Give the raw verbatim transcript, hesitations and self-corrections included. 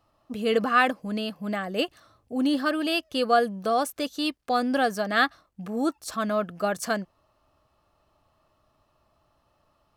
भिडभाड हुने हुनाले उनीहरूले केवल दसदेखि पन्ध्रजना भुत छनोट गर्छन्।